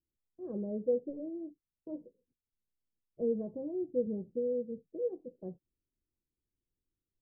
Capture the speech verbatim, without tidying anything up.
Ah, mas é que, poxa, é exatamente, a gente, a gente tem nossas partes.